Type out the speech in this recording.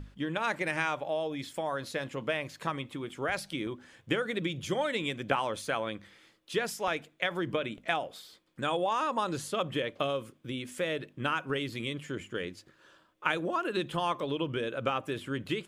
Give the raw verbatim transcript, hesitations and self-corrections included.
You're not going to have all these foreign central banks coming to its rescue. They're going to be joining in the dollar selling just like everybody else. Now, while I'm on the subject of the Fed not raising interest rates, I wanted to talk a little bit about this ridiculous